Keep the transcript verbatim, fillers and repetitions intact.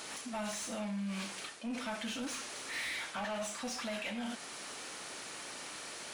was ähm, unpraktisch ist. Aber das Cosplay generell